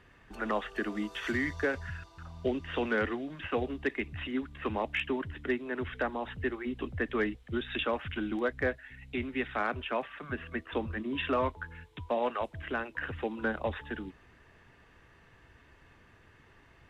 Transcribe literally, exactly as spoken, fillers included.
einen Asteroid fliegen und so eine Raumsonde gezielt zum Absturz bringen auf diesem Asteroid. Und dann schauen die Wissenschaftler, schauen, inwiefern schaffen wir es mit so einem Einschlag, die Bahn abzulenken von einem Asteroid.